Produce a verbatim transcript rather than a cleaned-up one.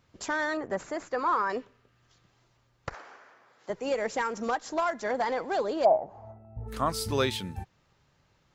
turn the system on, the theater sounds much larger than it really is. Constellation.